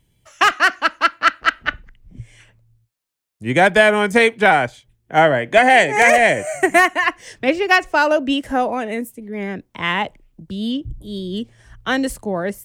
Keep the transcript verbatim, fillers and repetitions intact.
You got that on tape, Josh? All right, go ahead, go ahead. Make sure you guys follow B Co on Instagram at B E underscore